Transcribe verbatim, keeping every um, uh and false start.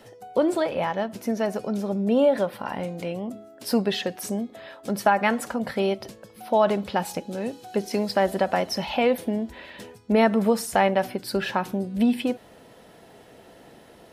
unsere Erde bzw. unsere Meere vor allen Dingen zu beschützen, und zwar ganz konkret vor dem Plastikmüll, beziehungsweise dabei zu helfen, mehr Bewusstsein dafür zu schaffen, wie viel